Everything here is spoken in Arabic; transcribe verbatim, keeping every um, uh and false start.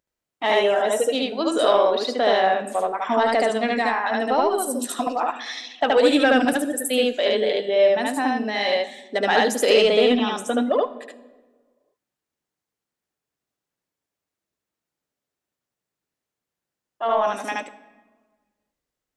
أيوه، بس في يبوظ آه، والشتا نصلّح وهكذا ونرجع نبوّظ ونصلّح. طب قولي لي بقى بمناسبة الصيف ال ال مثلًا لمّا ألبس إيه دايمًا يعني sunblock؟ آه، أنا سمعت